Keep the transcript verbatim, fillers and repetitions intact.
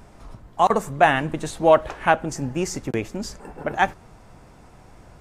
out of band, which is what happens in these situations, but actually